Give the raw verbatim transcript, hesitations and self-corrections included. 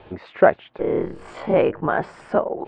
stretched. Take my soul.